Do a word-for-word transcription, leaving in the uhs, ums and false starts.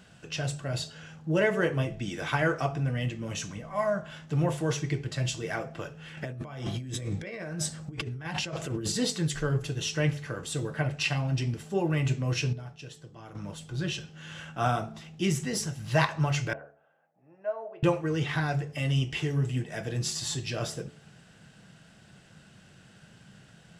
the chest press, whatever it might be. The higher up in the range of motion we are, the more force we could potentially output. And by using bands, we can match up the resistance curve to the strength curve. So we're kind of challenging the full range of motion, not just the bottommost position. Um, is this that much better? No, we don't really have any peer-reviewed evidence to suggest that